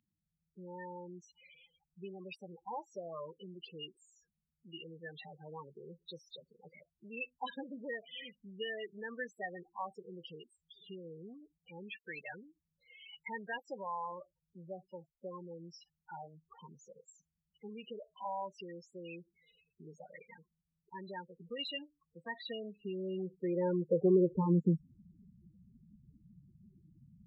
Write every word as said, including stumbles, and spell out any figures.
And the number seven also indicates the Enneagram type I want to be. Just joking. Okay. The, the, the number seven also indicates healing and freedom. And best of all, the fulfillment of promises. And we could all seriously use that right now. I'm down for completion, perfection, healing, freedom, fulfillment of promises.